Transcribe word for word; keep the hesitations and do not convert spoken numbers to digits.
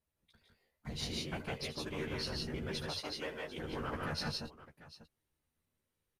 Així, aquests podien ascendir més fàcilment i algunes cases